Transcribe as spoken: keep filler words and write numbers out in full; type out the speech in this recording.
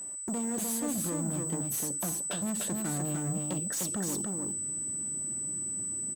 There are several methods of classifying exploit.